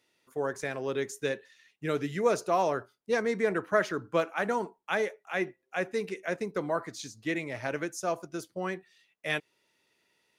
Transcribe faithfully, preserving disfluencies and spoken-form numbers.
Forex analytics that, you know, the U S dollar, yeah, maybe under pressure, but I don't, I, I, I think, I think the market's just getting ahead of itself at this point. And